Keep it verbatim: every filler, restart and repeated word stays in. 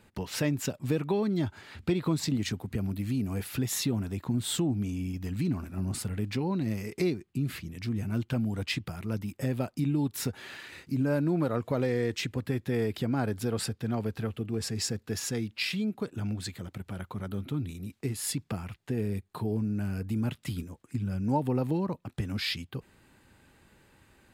senza vergogna. Per i consigli ci occupiamo di vino e flessione dei consumi del vino nella nostra regione, e infine Giuliana Altamura ci parla di Eva Illuz. Il numero al quale ci potete chiamare zero sette nove tre otto due sei sette sei cinque, la musica la prepara Corrado Antonini e si parte con Di Martino, il nuovo lavoro appena uscito.